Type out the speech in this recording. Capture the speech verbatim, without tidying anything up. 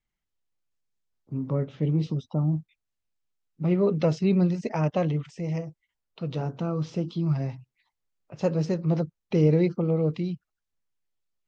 But फिर भी सोचता हूँ, भाई वो दसवीं मंजिल से आता लिफ्ट से है, तो जाता उससे क्यों है? अच्छा वैसे मतलब तेरहवीं फ्लोर होती